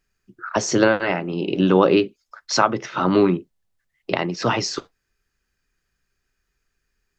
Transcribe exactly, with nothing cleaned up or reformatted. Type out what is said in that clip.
حاسس ان انا يعني اللي هو ايه، صعب تفهموني. يعني صاحي الصبح